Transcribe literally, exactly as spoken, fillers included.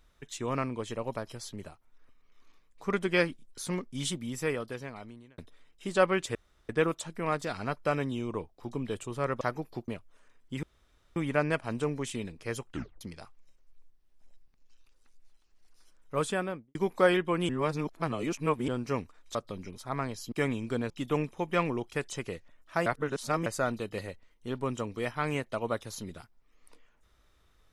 지원하는 것이라고 밝혔습니다. 쿠르드계 이십이 세 여대생 아미니는 히잡을 제대로 착용하지 않았다는 이유로 구금돼 조사를 자국 국며 이후 이란 내 반정부 시위는 계속됐습니다. 러시아는 미국과 일본이 일화수판 유스노비연 중 쐈던 중 사망했으며 국경 인근의 기동 포병 로켓 체계 하이브리드 삼 발사한 데 대해 일본 정부에 항의했다고 밝혔습니다.